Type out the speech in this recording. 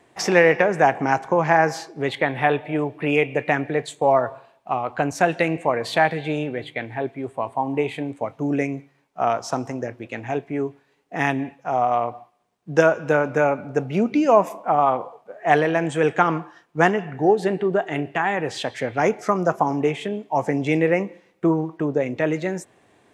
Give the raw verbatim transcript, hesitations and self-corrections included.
accelerators that Mathco has, which can help you create the templates for uh, consulting, for a strategy, which can help you for foundation, for tooling, uh, something that we can help you. And uh, the, the, the, the beauty of uh, L L Ms will come when it goes into the entire structure, right from the foundation of engineering to, to the intelligence.